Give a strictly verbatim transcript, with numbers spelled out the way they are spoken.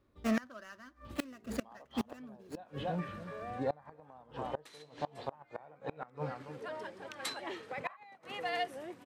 cena dorada en la que se practica nudismo. لا مش ممكن، دي انا حاجه ما شفتهاش في اي مكان بصراحه في العالم الا عندهم عندهم